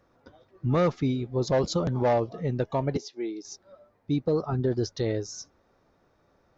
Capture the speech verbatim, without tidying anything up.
Murphy was also involved in the comedy series "People Under the Stairs".